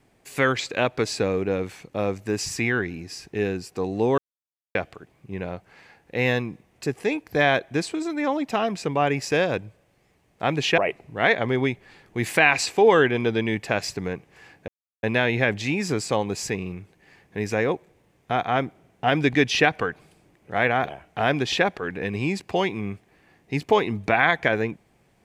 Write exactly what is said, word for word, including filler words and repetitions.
first episode of, of this series is the Lord Shepherd, you know. And to think that this wasn't the only time somebody said, I'm the shepherd, right? right? I mean, we, we fast forward into the New Testament, and now you have Jesus on the scene, and he's like, oh, I, I'm I'm the good shepherd, right? I, yeah. I'm the shepherd, and he's pointing, he's pointing back, I think,